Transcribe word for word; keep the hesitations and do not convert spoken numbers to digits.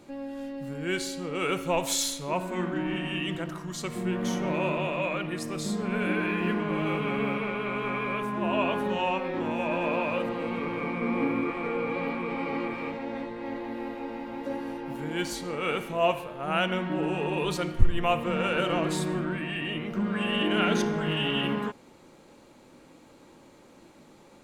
This earth of suffering and crucifixion is the same earth of the Mother. This earth of animals and primavera spring, green as green.